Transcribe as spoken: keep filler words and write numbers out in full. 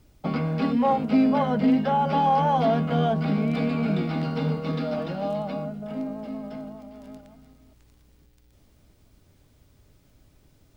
Monkey modi dala tasi